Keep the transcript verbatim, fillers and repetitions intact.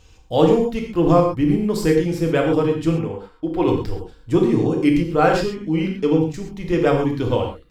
অযৌক্তিক প্রভাব বিভিন্ন সেটিংসে ব্যবহারের জন্য উপলব্ধ, যদিও এটি প্রায়শই উইল এবং চুক্তিতে ব্যবহৃত হয়।